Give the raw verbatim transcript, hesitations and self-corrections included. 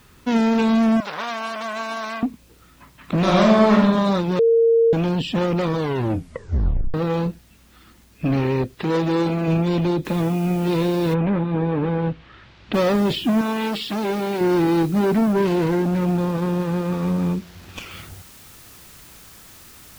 నేత్రజన్మిలితం యేన తస్మై శ్రీ గురువే నమః.